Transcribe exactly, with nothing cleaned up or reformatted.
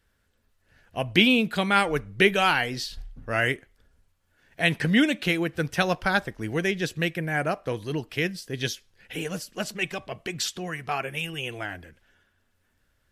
a being come out with big eyes, right, and communicate with them telepathically? Were they just making that up, those little kids? They just, hey, let's let's make up a big story about an alien landing.